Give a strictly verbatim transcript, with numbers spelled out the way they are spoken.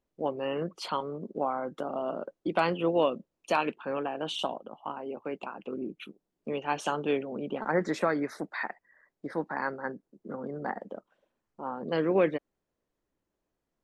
我们常玩的，一般如果家里朋友来的少的话，也会打斗地主，因为它相对容易点，而且只需要一副牌，一副牌还蛮容易买的啊。那如果人